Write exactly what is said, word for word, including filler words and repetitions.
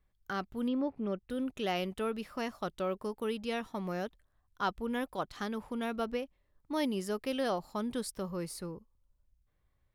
আপুনি মোক নতুন ক্লায়েণ্টৰ বিষয়ে সতৰ্ক কৰি দিয়াৰ সময়ত আপোনাৰ কথা নুশুনাৰ বাবে মই নিজকে লৈ অসন্তুষ্ট হৈছোঁ।